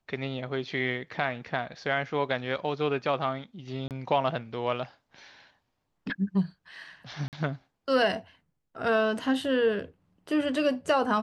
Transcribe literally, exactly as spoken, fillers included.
肯定也会去看一看。虽然说感觉欧洲的教堂已经逛了很多了。对，呃，它是就是这个教堂